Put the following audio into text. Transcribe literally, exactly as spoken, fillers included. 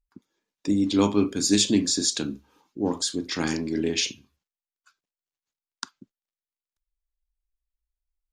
The Global Positioning System works with triangulation.